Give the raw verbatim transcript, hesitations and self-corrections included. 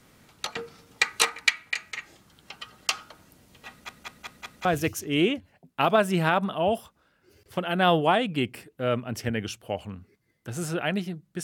sechs E, aber sie haben auch von einer Y-Gig-Antenne gesprochen. Das ist eigentlich ein bisschen